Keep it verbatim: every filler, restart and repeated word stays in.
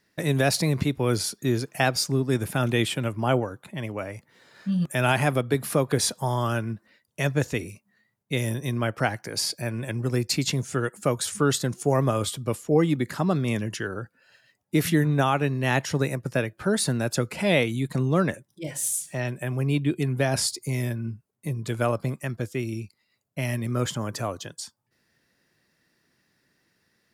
Investing in people is is absolutely the foundation of my work anyway. Mm-hmm. And I have a big focus on empathy in, in my practice and, and really teaching for folks first and foremost, before you become a manager, if you're not a naturally empathetic person, that's okay. You can learn it. Yes. And and we need to invest in in developing empathy and emotional intelligence.